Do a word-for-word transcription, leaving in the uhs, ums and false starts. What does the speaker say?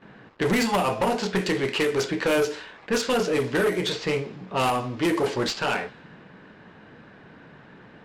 The reason why I bought this particular kit was because this was a very interesting um, vehicle for its time.